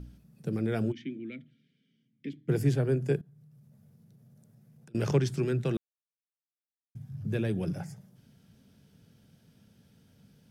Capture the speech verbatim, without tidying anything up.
de manera muy singular, es precisamente el mejor instrumento de la igualdad.